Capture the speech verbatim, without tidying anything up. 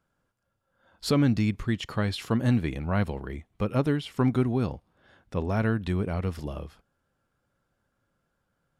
Some indeed preach Christ from envy and rivalry, but others from goodwill. The latter do it out of love.